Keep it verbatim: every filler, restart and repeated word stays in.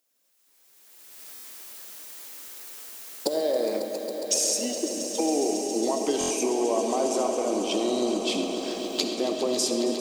É, se for uma pessoa mais abrangente, que tenha conhecimento